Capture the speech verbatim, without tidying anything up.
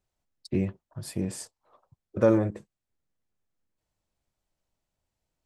Sí, así es, totalmente.